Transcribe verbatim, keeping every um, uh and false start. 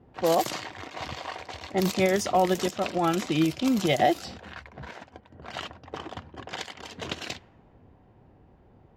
book. And here's all the different ones that you can get.